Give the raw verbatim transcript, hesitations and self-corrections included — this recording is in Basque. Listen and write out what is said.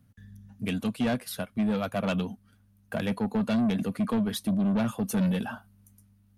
Geltokiak sarbide bakarra du, kale kokotan geltokiko bestiburura jotzen dela.